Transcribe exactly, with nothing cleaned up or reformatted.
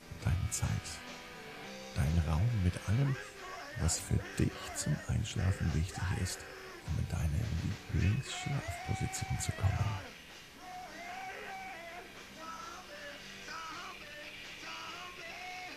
deine Zeit, deinen Raum mit allem, was für dich zum Einschlafen wichtig ist, um in deine Lieblingsschlafposition zu kommen.